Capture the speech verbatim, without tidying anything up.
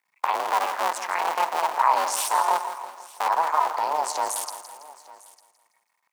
anybody who's trying to give me advice, so the other whole thing is just